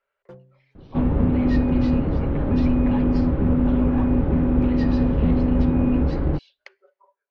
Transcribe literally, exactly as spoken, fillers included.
El Congrés és elegit cada cinc anys, alhora que les assemblees de les províncies.